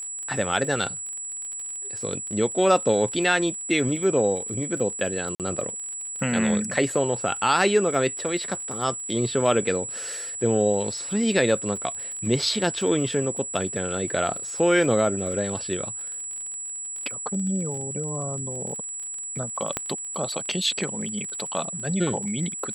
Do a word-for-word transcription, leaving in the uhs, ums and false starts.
あ、でもあれだな。そう、旅行だと沖縄に行って海ぶどう、海ぶどうってあるじゃん、なんだろう。うん、あの、海藻のさ、ああいうのがめっちゃ美味しかったなって印象はあるけど、でも、それ以外だとなんか、飯が超印象に残ったみたいなのないから、そういうのがあるのは羨ましいわ。逆に俺は、あの、なんか、どっかさ、景色を見に行くとか、何かを見に行くっ